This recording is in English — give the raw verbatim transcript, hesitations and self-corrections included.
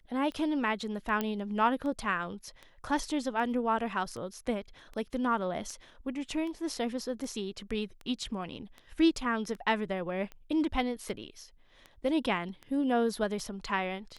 and I can imagine the founding of nautical towns, clusters of underwater households that, like the Nautilus, would return to the surface of the sea to breathe each morning, free towns if ever there were, independent cities. Then again, who knows whether some tyrant,